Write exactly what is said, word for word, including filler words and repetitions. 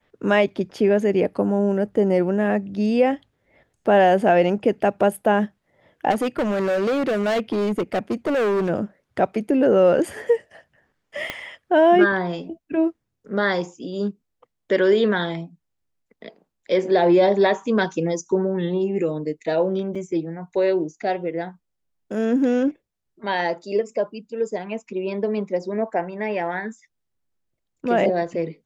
May, qué chido sería como uno tener una guía para saber en qué etapa está. Así como en los libros, May, que dice capítulo uno, capítulo dos. Ay, qué Mae, otro. mae, sí, pero di, mae, es, la vida es lástima que no es como un libro donde trae un índice y uno puede buscar, ¿verdad? Ujú. Mae, aquí los capítulos se van escribiendo mientras uno camina y avanza. ¿Qué se Mae, va a hacer?